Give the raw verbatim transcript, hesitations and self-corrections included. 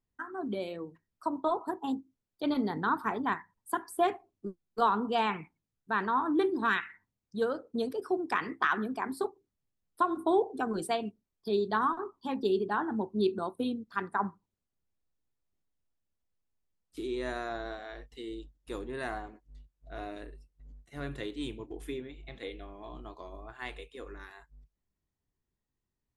nó đều không tốt hết em. Cho nên là nó phải là sắp xếp gọn gàng và nó linh hoạt giữa những cái khung cảnh, tạo những cảm xúc phong phú cho người xem. Thì đó, theo chị thì đó là một nhịp độ phim thành công. Chị uh, thì kiểu như là uh, theo em thấy thì một bộ phim ấy, em thấy nó nó có hai cái kiểu là